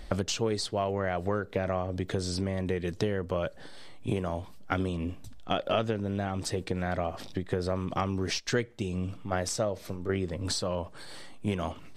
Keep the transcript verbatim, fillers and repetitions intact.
have a choice while we're at work at all because it's mandated there. But, you know, I mean, uh, other than that, I'm taking that off because I'm I'm restricting myself from breathing. So, you know,